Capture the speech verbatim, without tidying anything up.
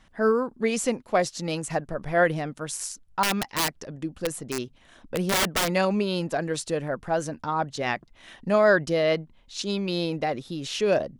Her recent questionings had prepared him for some act of duplicity, but he had by no means understood her present object, nor did she mean that he should.